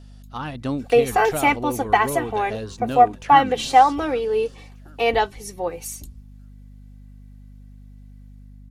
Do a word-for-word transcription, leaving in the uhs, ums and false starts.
I don't care Based on samples of bass and horn performed no by Michel Marilli and of his voice.